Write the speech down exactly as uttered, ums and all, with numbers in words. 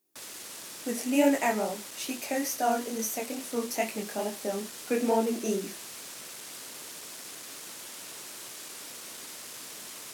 With Leon Errol, she co-starred in the second full Technicolor film, Good Morning Eve.